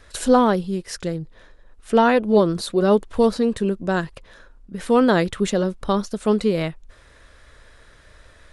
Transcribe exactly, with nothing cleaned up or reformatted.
"Fly!" he exclaimed. "Fly at once, without pausing to look back. Before night we shall have passed the frontier."